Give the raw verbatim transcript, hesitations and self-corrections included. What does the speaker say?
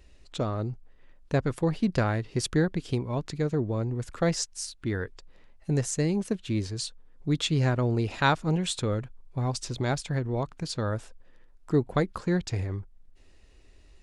John, that before he died, his spirit became altogether one with Christ's spirit, and the sayings of Jesus, which he had only half understood whilst his master had walked this earth, grew quite clear to him.